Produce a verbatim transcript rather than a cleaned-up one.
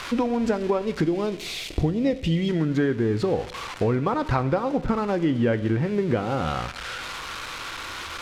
한동훈 장관이 그동안 본인의 비위 문제에 대해서 얼마나 당당하고 편안하게 이야기를 했는가.